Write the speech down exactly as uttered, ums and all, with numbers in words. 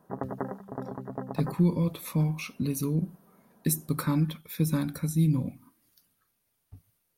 Der Kurort Forges-les-Eaux ist bekannt für sein Casino.